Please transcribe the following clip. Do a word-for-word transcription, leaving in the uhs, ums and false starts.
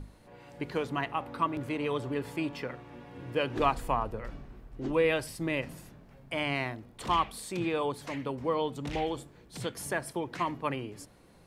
because my upcoming videos will feature The Godfather, Will Smith, and top C E Os from the world's most successful companies.